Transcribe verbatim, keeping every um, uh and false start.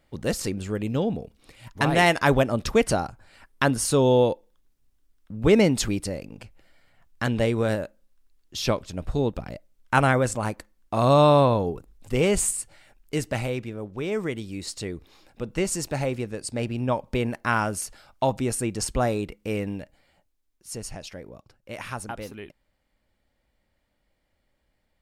well, this seems really normal. Right. And then I went on Twitter and saw women tweeting, and they were shocked and appalled by it. And I was like, oh, this is behavior that we're really used to, but this is behavior that's maybe not been as obviously displayed in cis het straight world. It hasn't Absolutely. been.